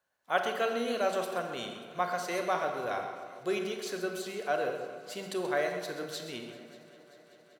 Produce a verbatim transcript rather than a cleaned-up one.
आथिखालनि राजस्थाननि माखासे बाहागोआ वैदिक सोदोमस्रि आरो सिन्धु हायेन सोदोमस्रिनि